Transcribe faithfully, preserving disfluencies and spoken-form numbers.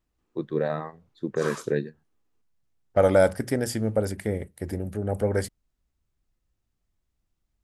futura superestrella. Para la edad que tiene, sí me parece que, que tiene un- una progresión.